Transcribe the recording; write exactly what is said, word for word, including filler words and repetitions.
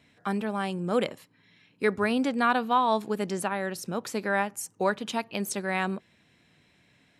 underlying motive. Your brain did not evolve with a desire to smoke cigarettes or to check Instagram